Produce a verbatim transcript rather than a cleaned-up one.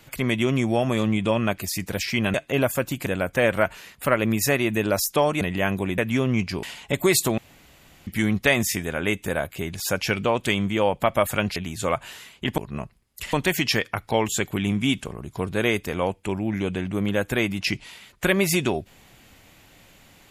lacrime di ogni uomo e ogni donna che si trascina e la fatica della terra fra le miserie della storia negli angoli di ogni giorno. E questo uno dei più intensi della lettera che il sacerdote inviò a Papa Francesco all'isola. Il giorno. Il pontefice accolse quell'invito, lo ricorderete, l'otto luglio del duemilatredici, tre mesi dopo.